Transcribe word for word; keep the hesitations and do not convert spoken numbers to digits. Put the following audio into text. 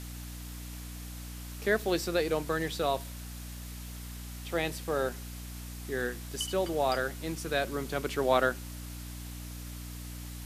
Carefully, so that you don't burn yourself, transfer your distilled water into that room temperature water.